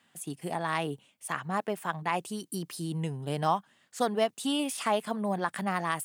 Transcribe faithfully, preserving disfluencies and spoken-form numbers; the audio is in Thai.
สีคืออะไรสามารถไปฟังได้ที่ อี พี หนึ่งเลยเนาะส่วนเว็บที่ใช้คำนวณลัคนารา